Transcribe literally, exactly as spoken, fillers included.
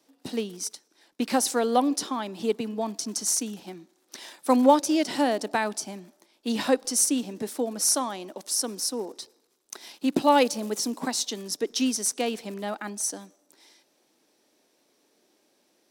pleased, because for a long time he had been wanting to see him. From what he had heard about him, he hoped to see him perform a sign of some sort. He plied him with some questions, but Jesus gave him no answer.